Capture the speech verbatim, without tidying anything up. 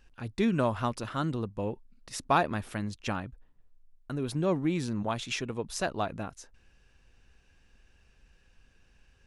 I do know how to handle a boat, despite my friend's jibe, and there was no reason why she should have upset like that.